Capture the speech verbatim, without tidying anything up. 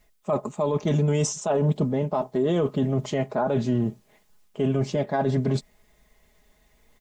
Falou que ele não ia se sair muito bem no papel, que ele não tinha cara de. Que ele não tinha cara de